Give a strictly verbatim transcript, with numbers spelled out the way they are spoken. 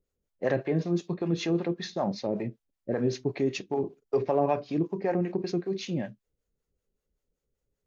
Era apenas talvez porque eu não tinha outra opção, sabe? Era mesmo porque, tipo, eu falava aquilo porque era a única opção que eu tinha.